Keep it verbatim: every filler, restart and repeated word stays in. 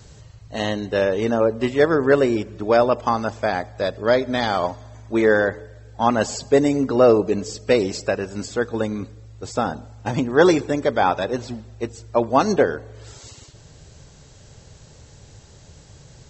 And, uh, you know, did you ever really dwell upon the fact that right now we are on a spinning globe in space that is encircling the sun? I mean, really think about that. It's, it's a wonder.